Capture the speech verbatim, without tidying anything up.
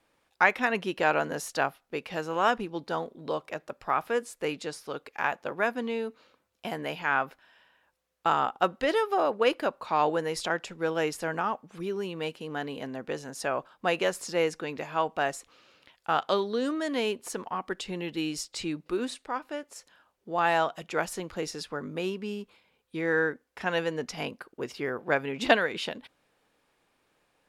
I kind of geek out on this stuff because a lot of people don't look at the profits. They just look at the revenue, and they have uh, a bit of a wake-up call when they start to realize they're not really making money in their business. So my guest today is going to help us uh, illuminate some opportunities to boost profits while addressing places where maybe you're kind of in the tank with your revenue generation.